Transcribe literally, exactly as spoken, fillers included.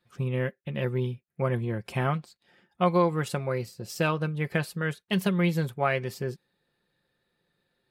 cleaner in every one of your accounts. I'll go over some ways to sell them to your customers and some reasons why this is